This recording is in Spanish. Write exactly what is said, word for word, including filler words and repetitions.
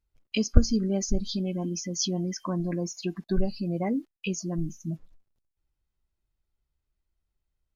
Es posible hacer generalizaciones cuando la estructura general es la misma.